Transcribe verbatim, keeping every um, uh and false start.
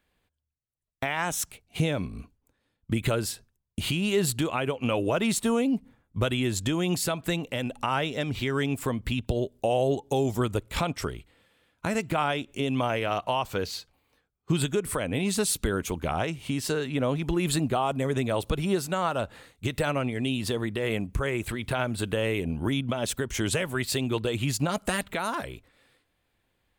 Ask him, because he is do. I don't know what he's doing, but he is doing something. And I am hearing from people all over the country. I had a guy in my uh, office who's a good friend, and he's a spiritual guy. He's a, you know, he believes in God and everything else, but he is not a get down on your knees every day and pray three times a day and read my scriptures every single day. He's not that guy.